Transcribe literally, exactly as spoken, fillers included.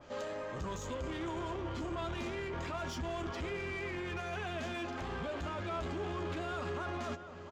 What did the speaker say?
Ռոստովիում թումանի քաջորդին էր, վերնագարտուրկը հարված